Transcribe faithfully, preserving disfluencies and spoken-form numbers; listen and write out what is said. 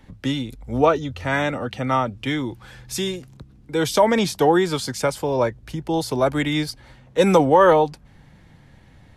be, what you can or cannot do. See, there's so many stories of successful like people, celebrities in the world,